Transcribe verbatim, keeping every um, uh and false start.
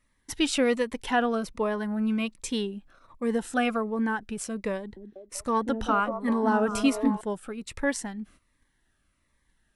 Be sure that the kettle is boiling when you make tea, or the flavor will not be so good. Scald the pot and allow a teaspoonful for each person.